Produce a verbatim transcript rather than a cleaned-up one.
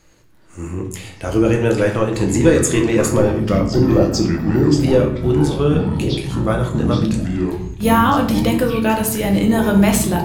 Mhm. Darüber reden wir gleich noch intensiver. Jetzt reden wir erstmal über uns. Mögen wir unsere kindlichen Weihnachten immer wieder? Ja, und ich denke sogar, dass sie eine innere Messlatte